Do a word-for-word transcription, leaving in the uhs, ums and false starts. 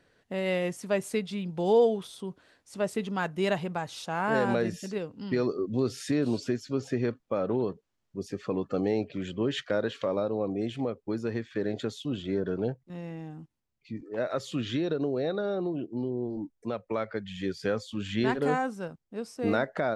é, se vai ser de embolso, se vai ser de madeira É, rebaixada, mas entendeu? Hum. pelo, você, não sei se você reparou, você falou também que os dois caras falaram a mesma coisa referente à sujeira, né? É. Que a a sujeira não é na, no- no- na placa de gesso, é a Na sujeira casa, eu na sei. casa.